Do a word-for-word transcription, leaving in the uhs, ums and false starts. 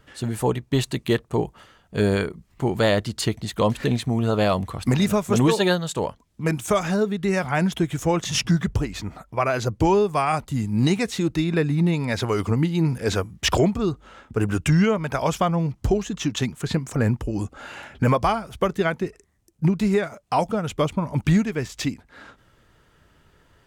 så vi får de bedste gæt på, øh, på hvad er de tekniske omstillingsmuligheder, hvad er omkostningerne. Men lige for at forstå, men usikkerheden er stor. Men før havde vi det her regnestykke i forhold til skyggeprisen, hvor der altså både var de negative dele af ligningen, altså hvor økonomien altså skrumpede, hvor det blev dyrere, men der også var nogle positive ting, for eksempel for landbruget. Lad mig bare spørge dig direkte, nu det her afgørende spørgsmål om biodiversitet.